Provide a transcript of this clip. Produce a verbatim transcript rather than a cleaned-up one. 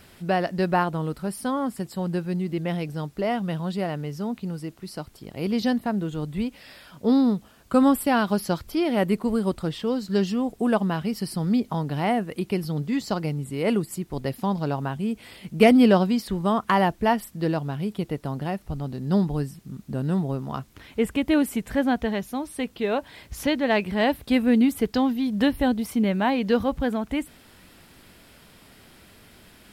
de barres dans l'autre sens. Elles sont devenues des mères exemplaires, mais rangées à la maison, qui n'osaient plus sortir. Et les jeunes femmes d'aujourd'hui ont commencé à ressortir et à découvrir autre chose le jour où leurs maris se sont mis en grève et qu'elles ont dû s'organiser elles aussi pour défendre leur mari, gagner leur vie souvent à la place de leur mari qui était en grève pendant de, nombreuses, de nombreux mois. Et ce qui était aussi très intéressant, c'est que c'est de la grève qui est venue cette envie de faire du cinéma et de représenter